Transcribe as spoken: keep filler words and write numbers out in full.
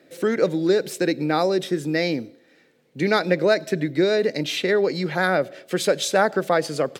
fruit of lips that acknowledge his name. Do not neglect to do good and share what you have, for such sacrifices are